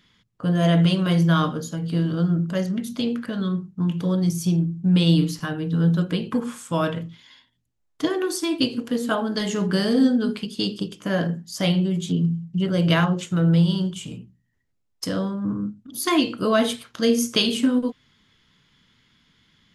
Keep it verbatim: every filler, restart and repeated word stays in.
quando eu era bem mais nova, só que eu, eu não- faz muito tempo que eu não, não tô nesse meio, sabe? Então eu tô bem por fora. Então eu não sei o que que o pessoal anda jogando, o que que, que que tá saindo de, de legal ultimamente. Então, não sei, eu acho que o PlayStation